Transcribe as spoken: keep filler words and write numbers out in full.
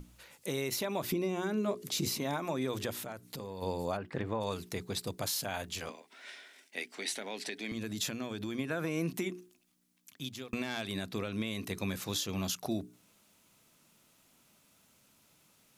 E siamo a fine anno, ci siamo, io ho già fatto altre volte questo passaggio e questa volta è duemiladiciannove duemilaventi, i giornali naturalmente come fosse uno scoop